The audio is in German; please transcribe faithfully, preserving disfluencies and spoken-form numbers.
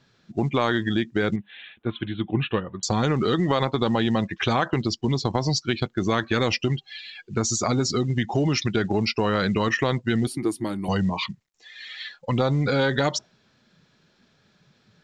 Grundlage gelegt werden, dass wir diese Grundsteuer bezahlen. Und irgendwann hatte da mal jemand geklagt und das Bundesverfassungsgericht hat gesagt, ja, das stimmt, das ist alles irgendwie komisch mit der Grundsteuer in Deutschland, wir müssen das mal neu machen. Und dann äh, gab es